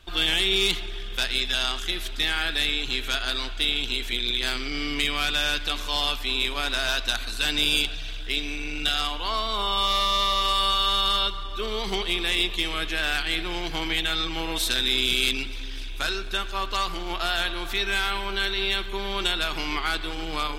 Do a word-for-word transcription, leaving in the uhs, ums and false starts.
مرضعيه فإذا خفت عليه فألقيه في اليم ولا تخافي ولا تحزني إنا رادوه إليك وجاعلوه من المرسلين فالتقطه آل فرعون ليكون لهم عدوا